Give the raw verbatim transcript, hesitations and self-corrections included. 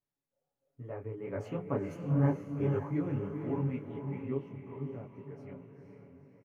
La delegación palestina elogió el informe y pidió su pronta aplicación.